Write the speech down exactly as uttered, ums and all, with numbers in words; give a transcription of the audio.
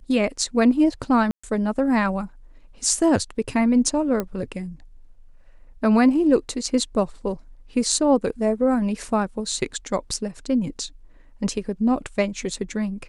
Yet, when he had climbed for another hour, his thirst became intolerable again. And when he looked at his bottle, he saw that there were only five or six drops left in it, and he could not venture to drink.